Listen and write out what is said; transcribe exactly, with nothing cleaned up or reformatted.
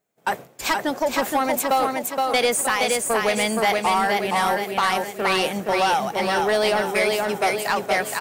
a technical, a technical performance, performance boat, boat that is sized that is for women for that women are, that you know, five three and below, and there really are very few boats out there